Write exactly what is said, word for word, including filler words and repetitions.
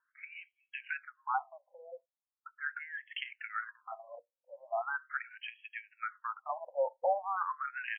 defensive lineman play, but their parents can't guard. Uh, so I'm pretty much used to do it. So I'm a little over or whether they